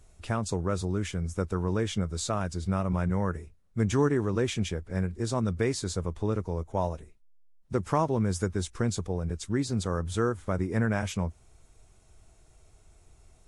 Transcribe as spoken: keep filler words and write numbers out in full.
Council resolutions that the relation of the sides is not a minority-majority relationship and it is on the basis of a political equality. The problem is that this principle and its reasons are observed by the international